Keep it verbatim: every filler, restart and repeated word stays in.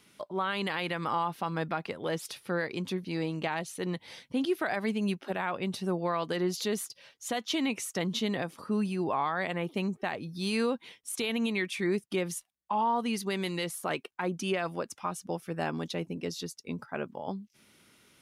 line item off on my bucket list for interviewing guests. And thank you for everything you put out into the world. It is just such an extension of who you are. And I think that you standing in your truth gives all these women this like idea of what's possible for them, which I think is just incredible.